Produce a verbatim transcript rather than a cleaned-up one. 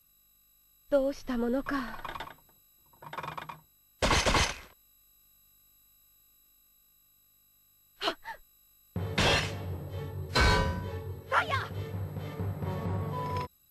どうしたものか。